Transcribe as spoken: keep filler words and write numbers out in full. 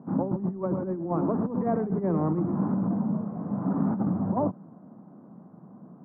over U S A one. Let's look at it again, Army.